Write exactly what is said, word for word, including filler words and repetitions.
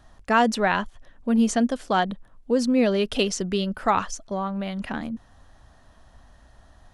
God's wrath, when he sent the flood, was merely a case of being cross along mankind.